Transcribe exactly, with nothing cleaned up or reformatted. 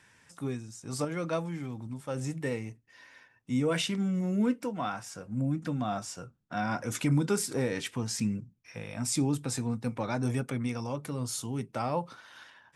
coisas. Eu só jogava o jogo, não fazia ideia. E eu achei muito massa, muito massa. Ah, eu fiquei muito, ansi- é, tipo assim, é, ansioso pra segunda temporada. Eu vi a primeira logo que lançou e tal.